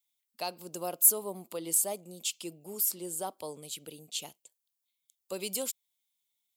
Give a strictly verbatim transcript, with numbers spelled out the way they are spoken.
как в дворцовом палисадничке гусли за полночь бренчат. Поведешь